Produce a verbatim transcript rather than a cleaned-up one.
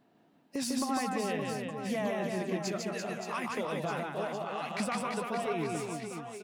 This is my idea. Yeah, yeah, yeah, yeah, yeah. I thought of that because I want the plays.